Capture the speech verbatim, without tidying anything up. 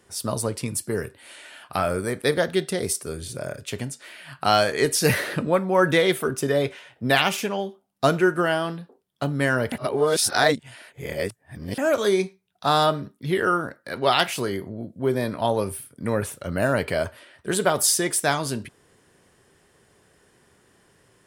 Smells like Teen Spirit. Uh, they, they've got good taste, those uh, chickens. Uh, it's uh, one more day for today. National Underground America. Was I? Yeah. Apparently, um, here, well, actually, w- within all of North America, there's about six thousand people.